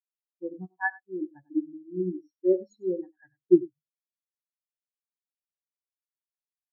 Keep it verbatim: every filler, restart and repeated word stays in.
forma parte del patrimonio disperso de la carátula.